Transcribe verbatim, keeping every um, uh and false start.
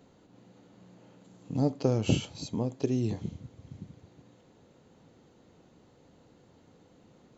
наташ смотри